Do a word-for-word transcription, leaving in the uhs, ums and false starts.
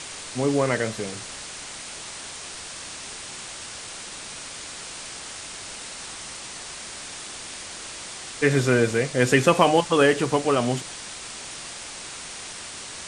Muy buena canción. Sí, sí, sí, sí. Eh, Se hizo famoso, de hecho, fue por la música.